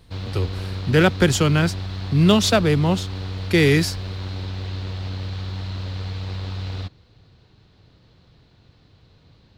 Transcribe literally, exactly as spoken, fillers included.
de las personas no sabemos qué es